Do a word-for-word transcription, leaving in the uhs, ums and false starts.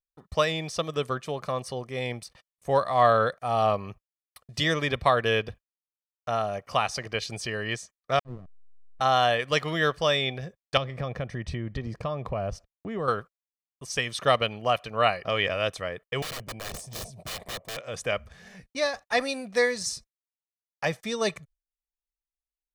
playing some of the Virtual Console games for our um, dearly departed uh, Classic Edition series. Uh, uh, like when we were playing Donkey Kong Country two Diddy's Kong Quest, we were save scrubbing left and right. Oh yeah, that's right. It would be nice to just back up a step. Yeah, I mean, there's... I feel like